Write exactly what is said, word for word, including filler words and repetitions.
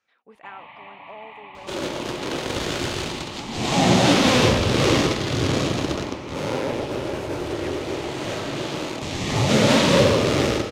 without going all the way.